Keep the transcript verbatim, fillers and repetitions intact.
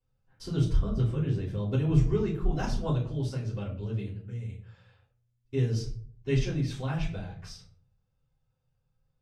So there's tons of footage they filmed, but it was really cool. That's one of the coolest things about Oblivion to me, is they show these flashbacks